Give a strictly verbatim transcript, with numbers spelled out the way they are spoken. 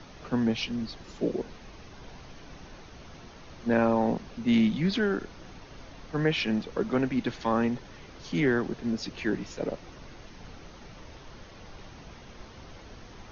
permissions for. Now, the user permissions are going to be defined here within the security setup.